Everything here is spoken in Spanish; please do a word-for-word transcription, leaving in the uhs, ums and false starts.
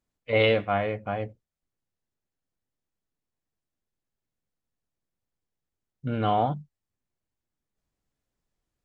Epa, epa, epa. No.